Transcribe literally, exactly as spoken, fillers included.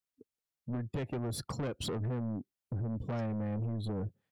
ridiculous clips of him him playing, man. He's a